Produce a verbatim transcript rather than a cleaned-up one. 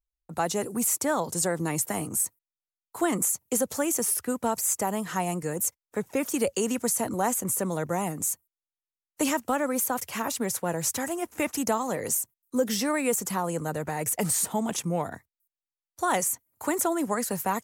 budget, we still deserve nice things. Quince is a place to scoop up stunning high-end goods for fifty to eighty percent less than similar brands. They have buttery soft cashmere sweaters starting at fifty dollars, luxurious Italian leather bags, and so much more. Plus, Quince only works with factories